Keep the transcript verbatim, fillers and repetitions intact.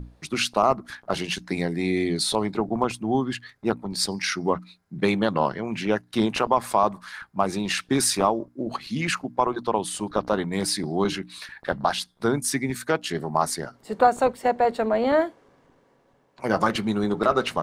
do estado, a gente tem ali sol entre algumas nuvens e a condição de chuva bem menor. É um dia quente, abafado, mas em especial o risco para o litoral sul catarinense hoje é bastante significativo, Márcia. Situação que se repete amanhã? Olha, vai diminuindo gradativamente.